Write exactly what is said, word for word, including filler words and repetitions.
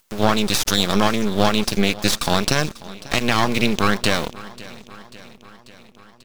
wanting to stream. I'm not even wanting to make this content, and now I'm getting burnt out.